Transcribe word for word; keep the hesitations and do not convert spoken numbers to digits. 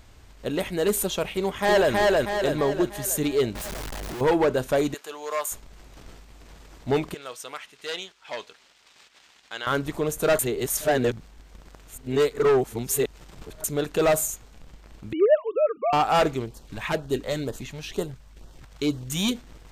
اللي احنا لسه شارحينه حالا حالا الموجود في الثري اند، وهو ده فايدة الوراثة. ممكن لو سمحت تاني؟ حاضر. انا عندي كونستراكت اسفانب نقرو فمسك اسم الكلاس بياخد اربعة ارجمنت، لحد الان مفيش مشكلة. الدي